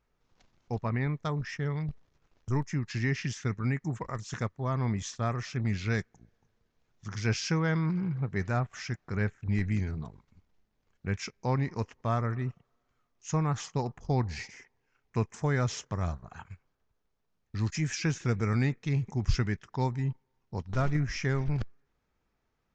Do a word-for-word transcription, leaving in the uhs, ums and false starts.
Opamiętał się, zwrócił trzydzieści srebrników arcykapłanom i starszym i rzekł: zgrzeszyłem, wydawszy krew niewinną. Lecz oni odparli: co nas to obchodzi? To twoja sprawa. Rzuciwszy srebrniki ku przybytkowi, oddalił się